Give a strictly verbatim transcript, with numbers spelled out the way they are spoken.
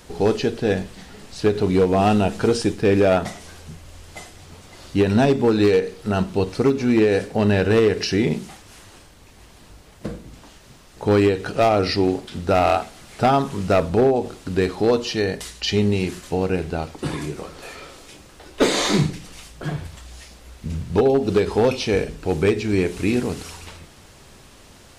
Hoćete, Svetog Jovana Krstitelja je najbolje nam potvrđuje one reči koje kažu da tam da Bog gde hoće čini poredak prirode. Bog gde hoće pobeđuje prirodu.